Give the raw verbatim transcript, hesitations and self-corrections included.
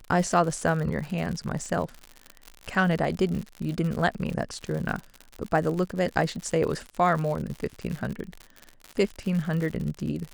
I saw the sum in your hands myself. Count it I didn't. You didn't let me, that's true enough. But by the look of it, I should say it was far more than fifteen hundred. Fifteen hundred indeed.